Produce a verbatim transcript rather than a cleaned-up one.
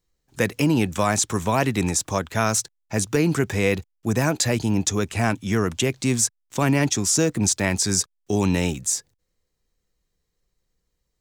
that any advice provided in this podcast has been prepared without taking into account your objectives, financial circumstances, or needs.